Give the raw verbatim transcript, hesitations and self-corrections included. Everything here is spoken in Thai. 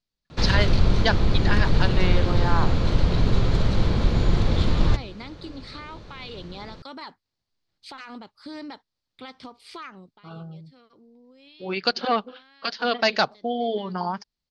ใช่อยากกินอาหารทะเลเลยอ่ะใช่นั่งกินข้าวไปอย่างเงี้ยแล้วก็แบบฟังแบบคลื่นแบบกระทบฝั่งไปอ่อย่างเงี้ยเธาออุ้ยอุ้ยก็เธอแบบว่าก็เธอไปกับผู้เนาะ